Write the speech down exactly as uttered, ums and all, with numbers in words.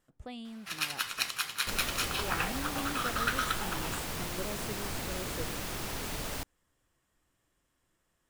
planes and all that stuff. Flying in the overseas from little cities to little cities.